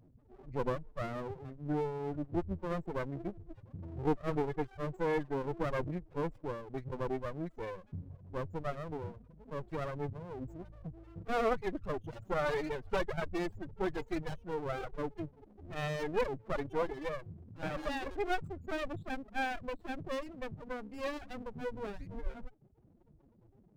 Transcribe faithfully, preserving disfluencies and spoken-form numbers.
J'adore. Enfin, le, le gros concurrent, c'est la musique. Je reprends des recettes françaises, je reprends la musique proche, quoi. Dès que je me vois des amis, quoi. C'est assez marrant de sortir à la maison aussi. Oh, okay, the culture. So I tried to have this, it's quite a national uh, culture. And yeah, it's quite enjoyed it, yeah. Um, yeah, he wants to try the, champ- uh, the champagne, the, the beer, and the red wine.